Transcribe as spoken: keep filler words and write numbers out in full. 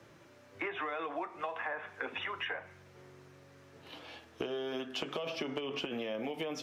Israel would not have a future. Yy, czy Kościół był, czy nie? Mówiąc